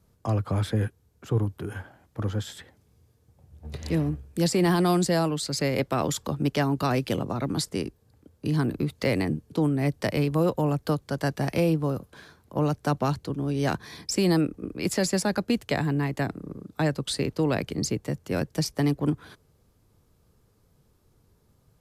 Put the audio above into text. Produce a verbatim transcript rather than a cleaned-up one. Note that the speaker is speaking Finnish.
alkaa se surutyöprosessi. Joo, ja siinähän on se alussa se epäusko, mikä on kaikilla varmasti ihan yhteinen tunne, että ei voi olla totta, tätä ei voi olla tapahtunut. Ja siinä itse asiassa aika pitkäänhän näitä ajatuksia tuleekin sitten, että, jo, että sitä niin kuin